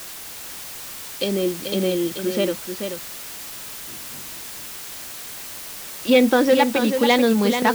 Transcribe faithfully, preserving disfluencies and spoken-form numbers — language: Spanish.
en el, en el crucero, crucero. Y entonces y la película entonces la nos película muestra